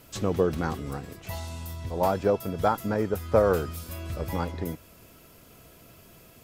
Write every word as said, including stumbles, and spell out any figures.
Snowbird Mountain Range. The lodge opened about May the third of nineteen